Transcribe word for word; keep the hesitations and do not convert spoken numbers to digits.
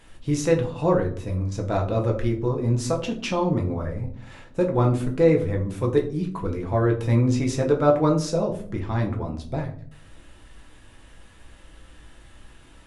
He said horrid things about other people in such a charming way that one forgave him for the equally horrid things he said about oneself behind one's back.